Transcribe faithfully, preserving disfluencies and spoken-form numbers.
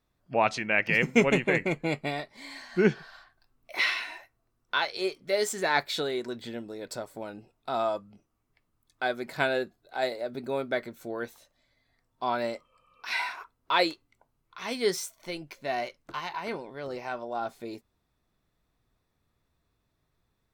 watching that game. What do you think? I it, this is actually legitimately a tough one. Um, I've been kind of I I've been going back and forth on it. I I just think that I, I don't really have a lot of faith.